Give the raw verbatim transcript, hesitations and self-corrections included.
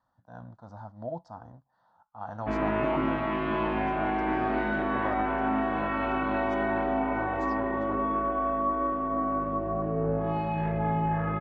them because I have more time, uh, and also I know that